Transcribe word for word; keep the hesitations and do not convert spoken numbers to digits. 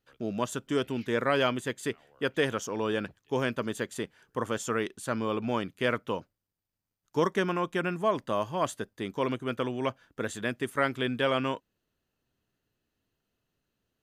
Muun muassa työtuntien rajaamiseksi ja tehdasolojen kohentamiseksi, professori Samuel Moyn kertoo. Korkeimman oikeuden valtaa haastettiin kolmekymmentäluvulla presidentti Franklin Delano